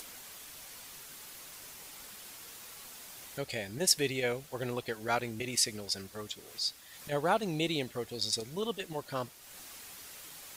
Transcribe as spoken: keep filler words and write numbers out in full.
Okay, in this video, we're going to look at routing MIDI signals in Pro Tools. Now, routing MIDI in Pro Tools is a little bit more complicated.